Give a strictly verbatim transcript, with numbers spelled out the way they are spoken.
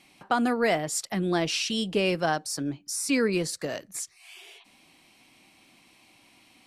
on the wrist unless she gave up some serious goods.